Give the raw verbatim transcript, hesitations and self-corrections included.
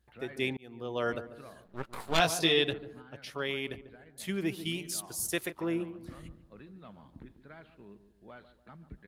that Damian Lillard requested a trade to the Heat specifically.